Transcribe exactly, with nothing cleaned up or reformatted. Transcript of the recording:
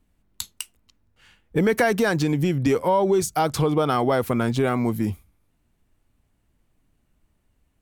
Emeka Ike and Genevieve, they always act husband and wife for Nigerian movie.